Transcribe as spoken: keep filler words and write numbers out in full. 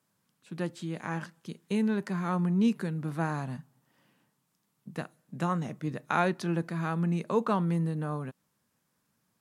Zodat je je eigenlijk je innerlijke harmonie kunt bewaren. Da- dan heb je de uiterlijke harmonie ook al minder nodig.